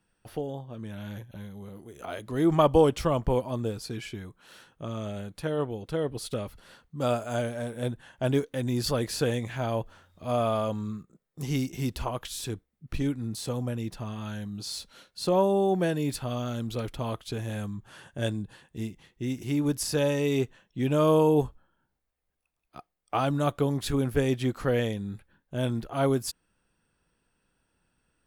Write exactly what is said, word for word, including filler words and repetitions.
Awful. I mean, I I, I agree with my boy Trump on this issue. Uh, terrible, terrible stuff. Uh, I, and and and he's like saying how um he he talked to Putin so many times, so many times I've talked to him, and he he he would say, you know, I'm not going to invade Ukraine, and I would.